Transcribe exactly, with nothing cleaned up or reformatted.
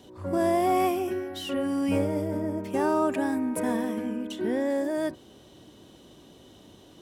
灰树叶飘转在这